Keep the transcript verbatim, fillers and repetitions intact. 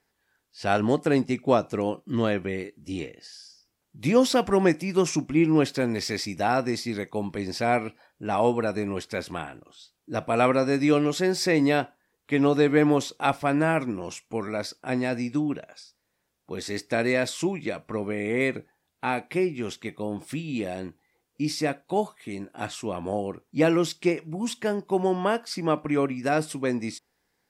Salmo treinta y cuatro, nueve, diez. Dios ha prometido suplir nuestras necesidades y recompensar la obra de nuestras manos. La palabra de Dios nos enseña que no debemos afanarnos por las añadiduras, pues es tarea suya proveer a aquellos que confían y se acogen a su amor y a los que buscan como máxima prioridad su bendición.